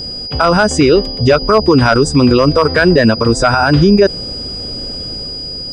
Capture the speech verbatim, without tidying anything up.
Alhasil, Jakpro pun harus menggelontorkan dana perusahaan hingga